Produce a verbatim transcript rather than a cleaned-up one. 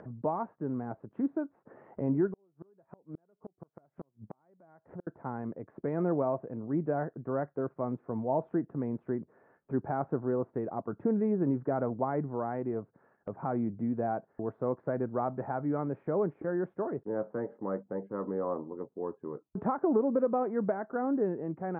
Boston, Massachusetts, and your goal is really to help medical professionals buy back their time, expand their wealth, and redirect their funds from Wall Street to Main Street through passive real estate opportunities, and you've got a wide variety of, of how you do that. We're so excited, Rob, to have you on the show and share your story. Yeah, thanks, Mike. Thanks for having me on. Looking forward to it. Talk a little bit about your background and, and kind of